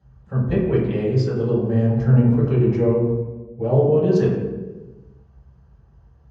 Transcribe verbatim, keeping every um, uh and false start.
"From Pickwick, eh?" said the little man, turning quickly to Job. "Well, what is it?"